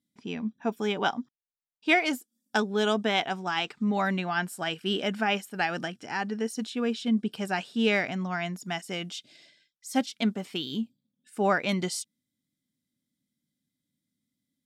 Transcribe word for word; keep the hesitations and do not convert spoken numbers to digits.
you. Hopefully it will. Here is a little bit of like more nuanced lifey advice that I would like to add to this situation, because I hear in Lauren's message such empathy for industry.